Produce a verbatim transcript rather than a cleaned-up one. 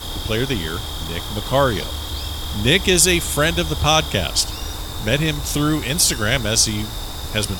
Player of the Year, Nick Macario. Nick is a friend of the podcast. Met him through Instagram, as he has been